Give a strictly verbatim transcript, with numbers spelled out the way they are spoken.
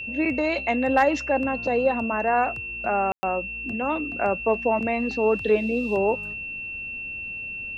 every day analyse करना चाहिए हमारा नो परफॉर्मेंस हो, ट्रेनिंग हो,